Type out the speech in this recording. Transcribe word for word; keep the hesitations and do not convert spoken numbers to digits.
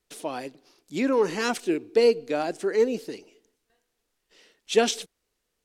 You don't have to beg God for anything. Just